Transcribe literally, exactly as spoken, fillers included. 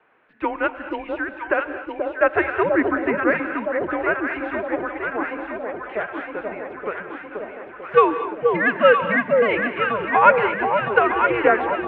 Donuts and t-shirts, that's, that's how you celebrate birthdays, right? Donuts and t-shirts, what we're saying. Catch, that's the answer. But, so, here's the, here's the thing. August, this is out of date, actually.